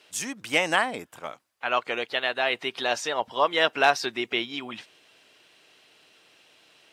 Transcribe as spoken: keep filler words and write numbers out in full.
du bien-être. Alors que le Canada a été classé en première place des pays où il